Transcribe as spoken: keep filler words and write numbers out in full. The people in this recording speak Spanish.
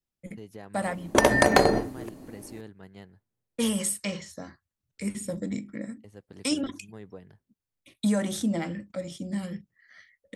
Se llama, Para mí, se llama El precio del mañana. es esa, esa película. Esa Y, película es muy buena. y original, original.